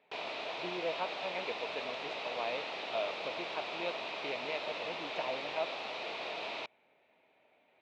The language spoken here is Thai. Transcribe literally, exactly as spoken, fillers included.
ดีเลยครับถ้างั้นเดี๋ยวผมจะโน้ติสเอาไว้เอ่อคนที่คัดเลือกเตียงเนี่ยก็จะได้ดีใจนะครับ